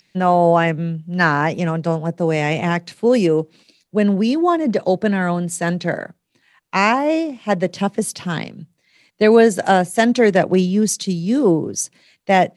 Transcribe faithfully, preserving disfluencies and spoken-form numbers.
No, I'm not, you know, don't let the way I act fool you. When we wanted to open our own center, I had the toughest time. There was a center that we used to use that